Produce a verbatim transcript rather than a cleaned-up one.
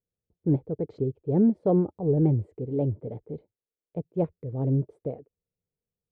Nettopp et slikt hjem som alle mennesker lengter etter. Et hjertevarmt sted.